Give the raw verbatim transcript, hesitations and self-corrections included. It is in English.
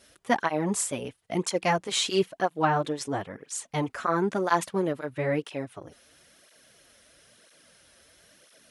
the iron safe and took out the sheaf of Wilder's letters and conned the last one over very carefully.